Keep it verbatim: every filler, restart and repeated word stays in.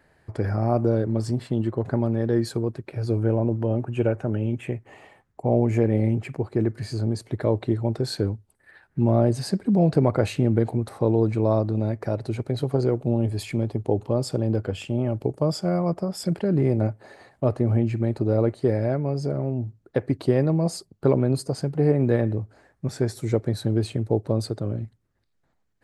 Tá errada, mas enfim, de qualquer maneira, isso eu vou ter que resolver lá no banco diretamente com o gerente, porque ele precisa me explicar o que aconteceu. Mas é sempre bom ter uma caixinha, bem como tu falou, de lado, né, cara? Tu já pensou fazer algum investimento em poupança além da caixinha? A poupança, ela tá sempre ali, né? Ela tem o rendimento dela que é, mas é um, é pequeno, mas pelo menos tá sempre rendendo. Não sei se tu já pensou em investir em poupança também.